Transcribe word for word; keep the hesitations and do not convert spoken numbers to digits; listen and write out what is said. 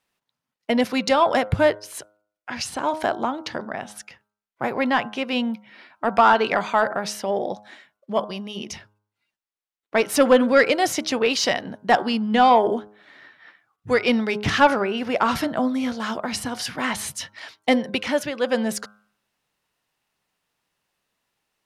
And if we don't, it puts ourselves at long-term risk, right? We're not giving our body, our heart, our soul what we need, right? So when we're in a situation that we know we're in recovery, we often only allow ourselves rest. And because we live in this